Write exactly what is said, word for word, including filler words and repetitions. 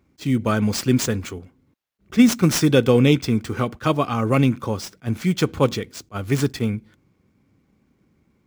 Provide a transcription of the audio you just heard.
to you by Muslim Central. Please consider donating to help cover our running costs and future projects by visiting